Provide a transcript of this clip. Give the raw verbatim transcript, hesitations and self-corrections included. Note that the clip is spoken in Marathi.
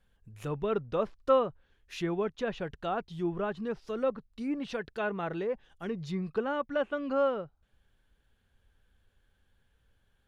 जबरदस्त! शेवटच्या षटकात युवराजने सलग तीन षटकार मारले आणि जिंकला आपला संघ.